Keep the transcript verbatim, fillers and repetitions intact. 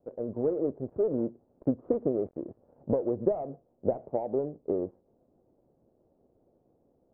and greatly contribute to tweaking issues. But with Dub, that problem is